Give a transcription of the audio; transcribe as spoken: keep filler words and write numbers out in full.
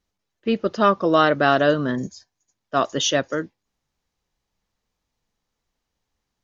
People talk a lot about omens, thought the shepherd.